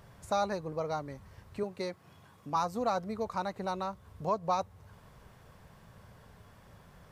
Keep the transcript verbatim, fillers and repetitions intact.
साल है गुलबर्गा में, क्योंकि माजूर आदमी को खाना खिलाना बहुत बात